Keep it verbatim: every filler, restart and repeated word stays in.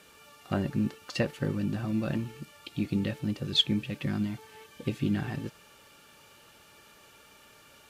on it, except for with the home button. You can definitely tell the screen protector on there if you not have the